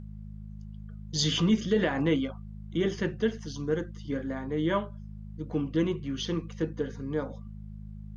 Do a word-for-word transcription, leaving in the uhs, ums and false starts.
Zik-nni tella laɛnaya, yal taddart tezmer ad d-tger laɛnaya deg umdan i d-yusan deg taddart-nniḍen.